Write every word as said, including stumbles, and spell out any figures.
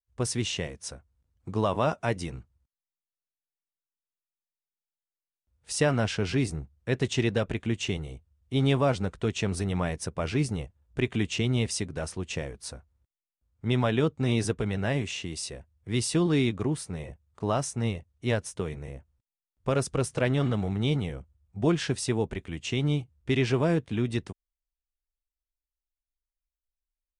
посвящается. Глава один. Вся наша жизнь – это череда приключений, и неважно, кто чем занимается по жизни, приключения всегда случаются. Мимолетные и запоминающиеся, веселые и грустные, классные и отстойные. По распространенному мнению, больше всего приключений переживают люди